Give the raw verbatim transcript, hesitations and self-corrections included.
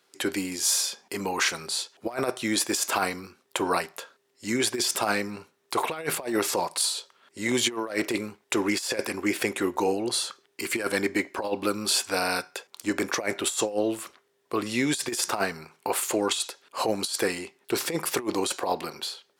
to these emotions, why not use this time to write? Use this time to clarify your thoughts. Use your writing to reset and rethink your goals. If you have any big problems that you've been trying to solve, well, use this time of forced homestay to think through those problems.